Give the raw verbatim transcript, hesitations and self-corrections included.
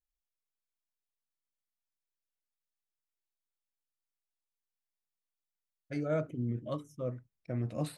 ايوه ايوه، كان متأثر كان متأثر